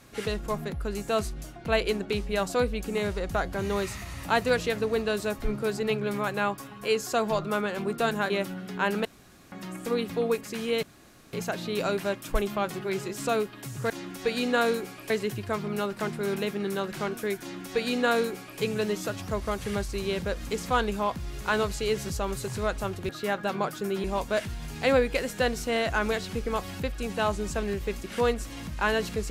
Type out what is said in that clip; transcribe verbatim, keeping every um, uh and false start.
a bit of profit because he does play in the B P L. Sorry if you can hear a bit of background noise. I do actually have the windows open because in England right now it is so hot at the moment and we don't have here, and three, four weeks a year it's actually over twenty-five degrees. It's so crazy. But you know, crazy if you come from another country or live in another country. But you know, England is such a cold country most of the year, but it's finally hot, and obviously it is the summer, so it's the right time to actually have that much in the year hot. But anyway, we get this Dennis here, and we actually pick him up for fifteen thousand seven hundred fifty coins, and as you can see,